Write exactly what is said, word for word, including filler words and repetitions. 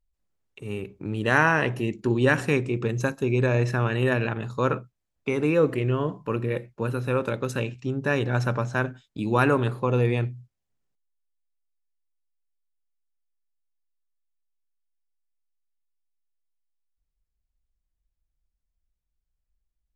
Eh, mirá que tu viaje que pensaste que era de esa manera la mejor, creo que no, porque puedes hacer otra cosa distinta y la vas a pasar igual o mejor de bien.